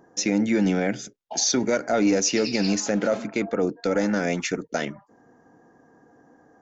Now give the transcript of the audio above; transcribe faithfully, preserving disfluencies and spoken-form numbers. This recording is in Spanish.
Steven Universe, Sugar había sido guionista en Rafika y productora en Adventure Time.